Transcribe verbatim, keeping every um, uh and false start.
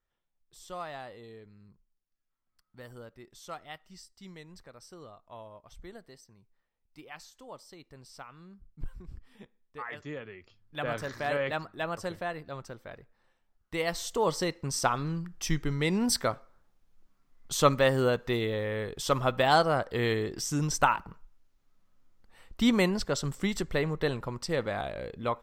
så er øh, hvad hedder det, så er de, de mennesker der sidder og, og spiller Destiny, det er stort set den samme. Nej, det er det ikke. Lad mig tale færdig. Lad, lad mig tale okay. færdig. Lad mig tale færdig. Det er stort set den samme type mennesker, som hvad hedder det, øh, som har været der øh, siden starten. De mennesker, som free-to-play-modellen kommer til at være øh, lok-